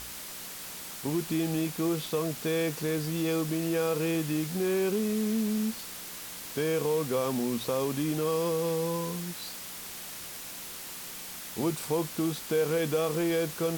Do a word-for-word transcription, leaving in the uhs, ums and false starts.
ut in micus sancte ecclesiae ubinia redigneris, te rogamus audi nos. Ut fructus terre dari et